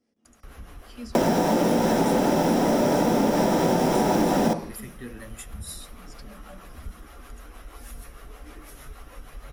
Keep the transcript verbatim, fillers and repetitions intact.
He's effective redemptions.